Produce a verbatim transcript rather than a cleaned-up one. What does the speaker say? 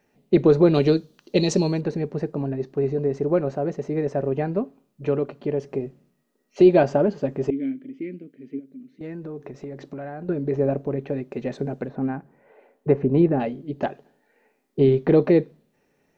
Y pues bueno, yo en ese momento sí me puse como en la disposición de decir, bueno, ¿sabes? Se sigue desarrollando. Yo lo que quiero es que siga, ¿sabes? O sea, que siga creciendo, que se siga conociendo, que siga explorando, en vez de dar por hecho de que ya es una persona definida y, y tal. Y creo que